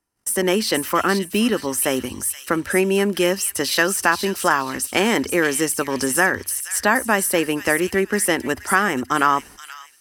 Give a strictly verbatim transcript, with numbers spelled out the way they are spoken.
Destination for unbeatable savings, from premium gifts to show-stopping flowers and irresistible desserts. Start by saving thirty-three percent with Prime on all